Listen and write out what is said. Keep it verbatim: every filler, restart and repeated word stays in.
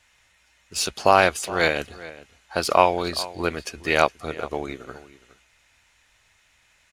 The supply of thread has always limited the output of a weaver.